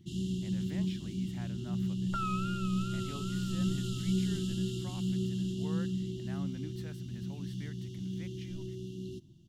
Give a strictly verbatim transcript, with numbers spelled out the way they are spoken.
And eventually he's had enough of it. And he'll send his preachers and his prophets and his word, and now in the New Testament, his Holy Spirit, to convict you